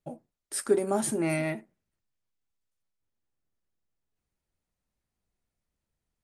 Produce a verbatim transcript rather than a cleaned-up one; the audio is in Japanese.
作りますね。